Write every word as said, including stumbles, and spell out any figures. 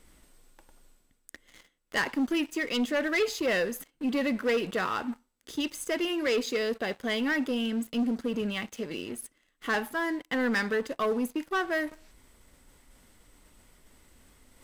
That completes your intro to ratios. You did a great job. Keep studying ratios by playing our games and completing the activities. Have fun, and remember to always be clever.